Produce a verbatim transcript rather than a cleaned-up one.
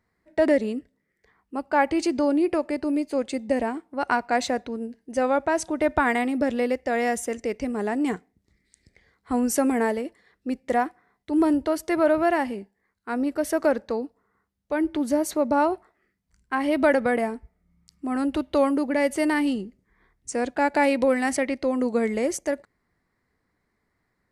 घट्ट धरीन. मग काठीची दोन्ही टोके तुम्ही चोचीत धरा व आकाशातून जवळपास कुठे पाण्याने भरलेले तळे असेल तेथे मला न्या. हंस म्हणाले, मित्रा, तू म्हणतोस ते बरोबर आहे. आम्ही कसं करतो, पण तुझा स्वभाव आहे बडबड्या, म्हणून तू तोंड उघडायचे नाही. जर का काही बोलण्यासाठी तोंड उघडलेस तर